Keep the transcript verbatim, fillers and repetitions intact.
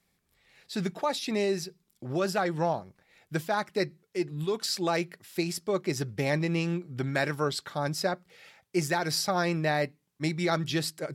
So the question is, was I wrong? The fact that it looks like Facebook is abandoning the metaverse concept, is that a sign that maybe I'm just